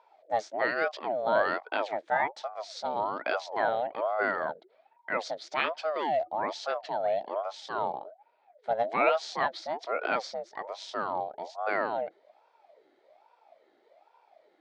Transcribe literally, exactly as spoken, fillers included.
This narrative verb is referred to the soul as known in verb, or substantially or essentially in the soul, for the very substance or essence of the soul is known.